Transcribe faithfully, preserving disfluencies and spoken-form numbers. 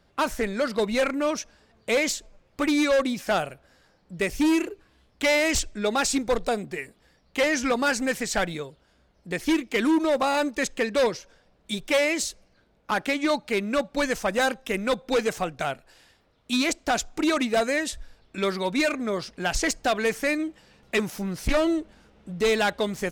hacen los gobiernos es priorizar, decir qué es lo más importante, qué es lo más necesario, decir que el uno va antes que el dos y qué es aquello que no puede fallar, que no puede faltar. Y estas prioridades los gobiernos las establecen en función de la concepción